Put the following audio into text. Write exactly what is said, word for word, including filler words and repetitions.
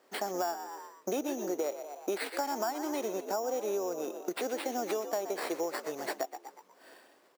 さんはリビングで椅子から前のめりに倒れるようにうつ伏せの状態で死亡していました。